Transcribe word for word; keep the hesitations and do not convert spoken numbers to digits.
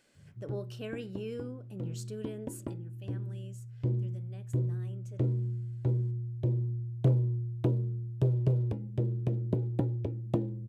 that will carry you and your students and your families through the next nine to